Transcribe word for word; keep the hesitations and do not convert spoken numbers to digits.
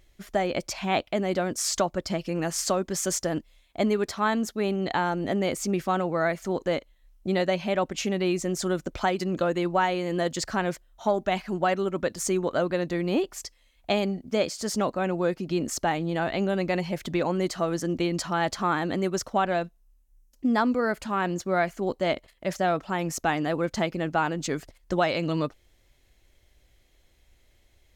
if they attack and they don't stop attacking, they're so persistent. And there were times when um, in that semi-final where I thought that, you know, they had opportunities and sort of the play didn't go their way, and then they'd just kind of hold back and wait a little bit to see what they were going to do next. And that's just not going to work against Spain. You know, England are going to have to be on their toes in the entire time. And there was quite a number of times where I thought that if they were playing Spain, they would have taken advantage of the way England were.